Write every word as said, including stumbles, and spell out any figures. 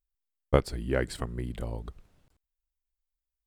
That's a yikes from me, dog.